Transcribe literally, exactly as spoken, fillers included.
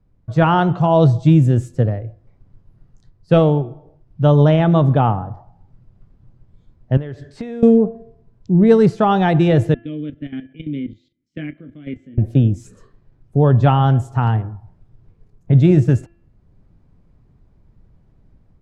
John calls Jesus today. So, the Lamb of God. And there's two really strong ideas that go with that image, sacrifice and feast, for John's time. And Jesus is